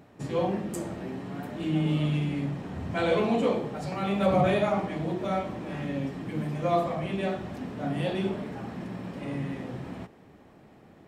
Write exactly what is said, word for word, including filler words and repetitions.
Y me alegro mucho, hace una linda pareja, me gusta, eh, bienvenido a la familia, Danieli.